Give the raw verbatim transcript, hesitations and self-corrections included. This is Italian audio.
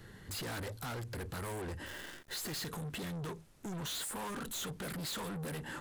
pronunciare altre parole, stesse compiendo uno sforzo per risolvere